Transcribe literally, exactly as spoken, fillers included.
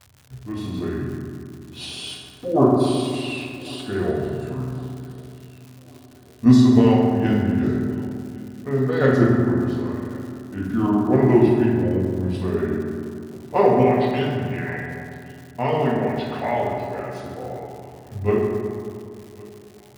This is a sports scale of truth. This is about the N B A. And may I typically say, if you're one of those people who say, I don't watch N B A, I only watch college basketball, but